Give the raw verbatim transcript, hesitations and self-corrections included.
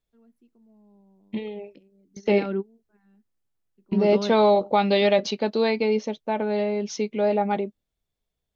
algo así como Mm, eh, de ver la sí, oruga, y como de todo el... hecho, cuando yo era chica tuve que disertar del ciclo de la mariposa.